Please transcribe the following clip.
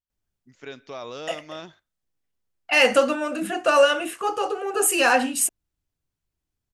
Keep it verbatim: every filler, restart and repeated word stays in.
Enfrentou a lama. É, todo mundo enfrentou a lama e ficou todo mundo assim. A gente